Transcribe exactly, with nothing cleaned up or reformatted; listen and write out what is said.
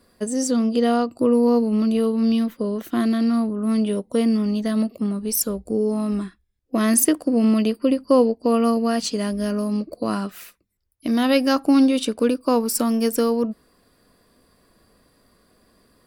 Zizungira waggulu w'obumuli obumyufu obufaanana obulungi okwenuuniramu ku mubisi oguwooma. Wansi ku bumuli kuliko obukoola obwa kiragala omukwafu. Emabega ku njuki kuliko obusongezo obu